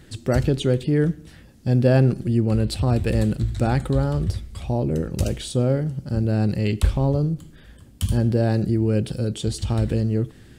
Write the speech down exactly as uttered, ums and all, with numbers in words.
brackets right here, and then you want to type in background color like so, and then a column, and then you would uh, just type in your